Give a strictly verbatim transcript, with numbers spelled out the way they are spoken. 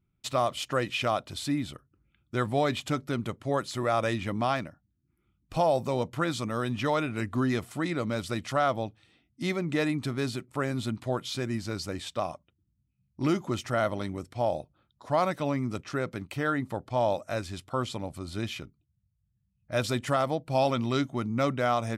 stopped straight shot to Caesar. Their voyage took them to ports throughout Asia Minor. Paul, though a prisoner, enjoyed a degree of freedom as they traveled, even getting to visit friends in port cities as they stopped. Luke was traveling with Paul, chronicling the trip and caring for Paul as his personal physician. As they traveled, Paul and Luke would no doubt have